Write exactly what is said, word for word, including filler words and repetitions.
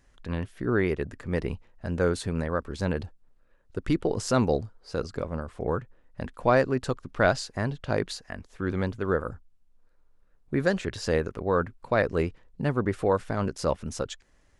and infuriated the committee and those whom they represented. The people assembled, says Governor Ford, and quietly took the press and types and threw them into the river. We venture to say that the word quietly never before found itself in such